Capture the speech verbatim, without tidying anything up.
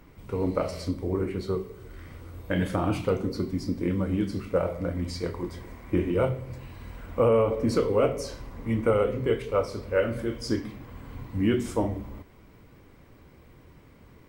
Darum passt es symbolisch, also eine Veranstaltung zu diesem Thema hier zu starten, eigentlich sehr gut hierher. Äh, dieser Ort in der Imbergstraße dreiundvierzig wird vom